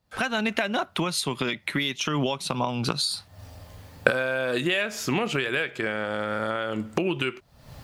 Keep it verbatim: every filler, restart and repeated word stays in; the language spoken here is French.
Prends donner ta note, toi, sur uh, Creature Walks Among Us. Euh, yes, moi je vais y aller avec euh, un beau deux.